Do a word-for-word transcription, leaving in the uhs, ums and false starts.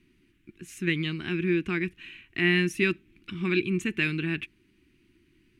svängen överhuvudtaget. Eh, så jag har väl insett det under det här